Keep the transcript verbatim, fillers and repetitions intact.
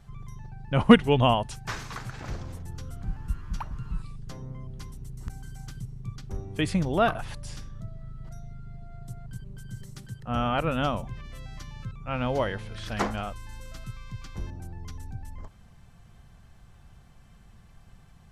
No, it will not. Facing left. Uh, I don't know. I don't know why you're saying that.